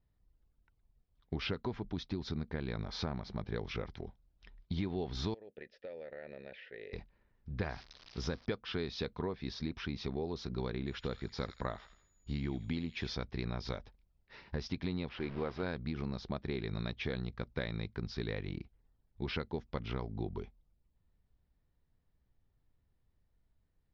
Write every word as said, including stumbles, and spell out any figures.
Ушаков опустился на колено, сам осмотрел жертву. Его взору предстала рана на шее. Да, запекшаяся кровь и слипшиеся волосы говорили, что офицер прав. Ее убили часа три назад. Остекленевшие глаза обиженно смотрели на начальника тайной канцелярии. Ушаков поджал губы.